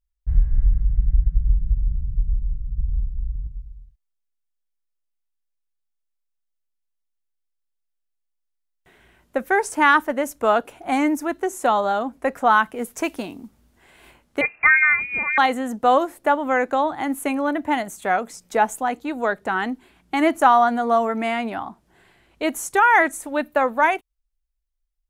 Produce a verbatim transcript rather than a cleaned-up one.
The first half of this book ends with the solo, "The Clock is Ticking." This utilizes both double vertical and single independent strokes, just like you've worked on, and it's all on the lower manual. It starts with the right